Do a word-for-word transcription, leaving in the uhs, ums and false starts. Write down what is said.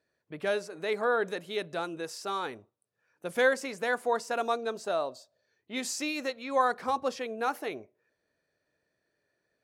because they heard that he had done this sign. The Pharisees therefore said among themselves, "You see that you are accomplishing nothing.